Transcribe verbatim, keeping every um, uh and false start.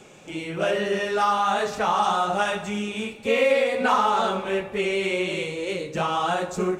वल्ला शाह जी के नाम पे जा छुट